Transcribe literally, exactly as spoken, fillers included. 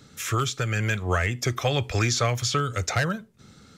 First Amendment right to call a police officer a tyrant?